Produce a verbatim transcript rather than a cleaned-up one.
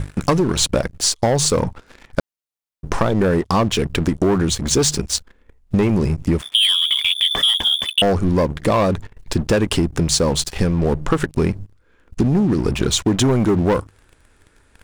in other respects also as the primary object of the order's existence, namely the of all who loved God to dedicate themselves to Him more perfectly, the new religious were doing good work.